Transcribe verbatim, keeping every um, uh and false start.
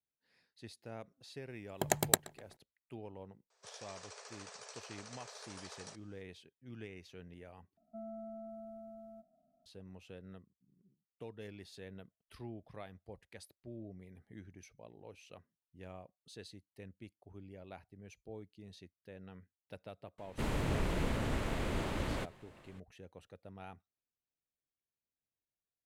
Siis tämä Serial podcast tuolloin saavutti tosi massiivisen yleis- yleisön ja semmoisen todellisen true crime podcast boomin Yhdysvalloissa. Ja se sitten pikkuhiljaa lähti myös poikiin sitten tätä tapausta tutkimuksia, koska tämä